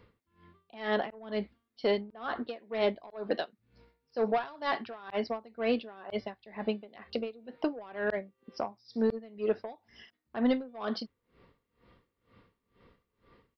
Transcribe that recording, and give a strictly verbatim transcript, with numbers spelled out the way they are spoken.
and I wanted to not get red all over them. So while that dries, while the gray dries, after having been activated with the water and it's all smooth and beautiful, I'm going to move on to